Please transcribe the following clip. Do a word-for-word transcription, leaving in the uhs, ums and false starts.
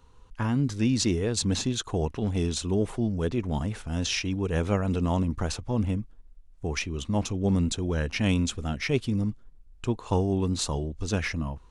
And these years Missus Caudle, his lawful wedded wife, as she would ever and anon impress upon him, for she was not a woman to wear chains without shaking them, took whole and sole possession of.